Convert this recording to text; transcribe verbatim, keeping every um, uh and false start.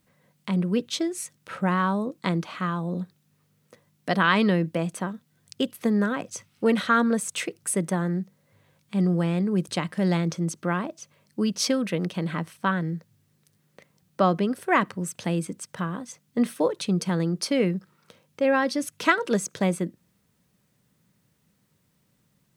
and witches prowl and howl. But I know better. It's the night when harmless tricks are done, and when, with jack-o'-lanterns bright, we children can have fun. Bobbing for apples plays its part, and fortune-telling too. There are just countless pleasant